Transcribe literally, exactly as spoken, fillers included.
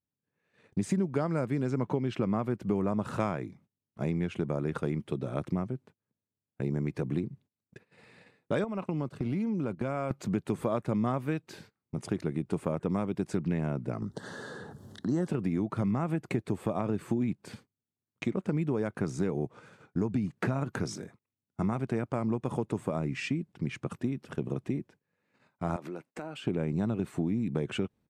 ניסינו גם להבין איזה מקום יש למוות בעולם החי. האם יש לבעלי חיים תודעת מוות? האם הם מתאבלים? והיום אנחנו מתחילים לגעת בתופעת המוות, מצחיק להגיד תופעת המוות אצל בני האדם. ליתר דיוק, המוות כתופעה רפואית. כי לא תמיד הוא היה כזה, או לא בעיקר כזה. המוות היה פעם לא פחות תופעה אישית, משפחתית, חברתית. ההבלטה של העניין הרפואי בהקשר